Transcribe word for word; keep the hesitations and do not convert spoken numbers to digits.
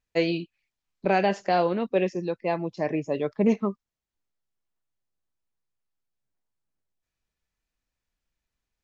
ahí raras cada uno, pero eso es lo que da mucha risa, yo creo.